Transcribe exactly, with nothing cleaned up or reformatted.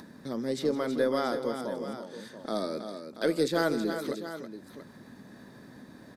ทำให้เชื่อมั่นได้ว่าตัวของแอปพลิเคชันหรือ